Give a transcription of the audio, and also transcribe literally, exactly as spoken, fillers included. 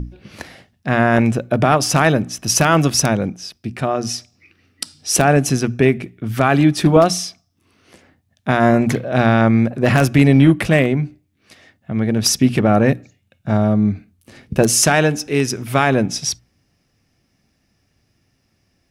and about silence, the sounds of silence, because silence is a big value to us. And um, there has been a new claim, and we're going to speak about it, um, that silence is violence.